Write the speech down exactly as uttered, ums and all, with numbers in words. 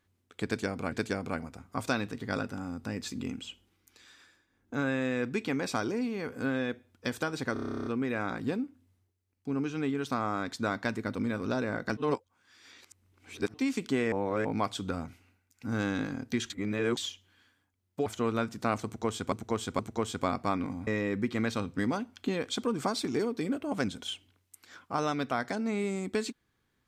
και τέτοια, τέτοια πράγματα. Αυτά είναι και καλά τα, τα έιτς τι Games. Ε, μπήκε μέσα, λέει, ε, επτά δισεκατομμύρια γεν, που νομίζω είναι γύρω στα εξήντα κάτι εκατομμύρια δολάρια. Καλύτερο. Δετήθηκε ο, ο Μάτσουντα ε, της Νερέους. Αυτό, δηλαδή ήταν αυτό που κόστησε, που κόστησε, που κόστησε παραπάνω. Ε, μπήκε μέσα στο τμήμα και σε πρώτη φάση λέει ότι είναι το Avengers. Αλλά μετά κάνει, παίζει